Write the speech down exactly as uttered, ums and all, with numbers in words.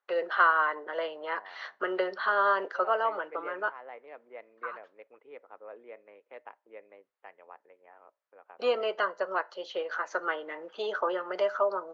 เดินผ่านอะไรอย่างเงี้ย อ๋อมันเดินผ่านเขาก็เล่าเหมือนประมาณว่ามหาลัยนี่แบบเรียนเรียนแบบในกรุงเทพอะครับหรือว่าเรียนในแค่ต่างเรียนในต่างจังหวัดอะไรเงี้ยครับเหรอครับเรียนในต่างจังหวัดเฉยๆค่ะ สมัยนั้นพี่เขายังไม่ได้เข้ามา